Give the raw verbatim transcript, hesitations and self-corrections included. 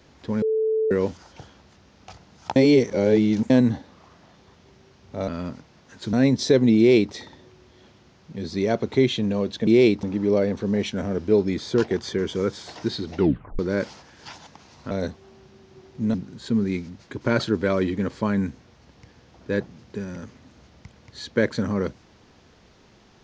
twenty zero. Uh, then uh, so nine seventy-eight is the application note. It's going to be eight and give you a lot of information on how to build these circuits here. So that's this is built for that. Uh, some of the capacitor values you're going to find that uh, specs on how to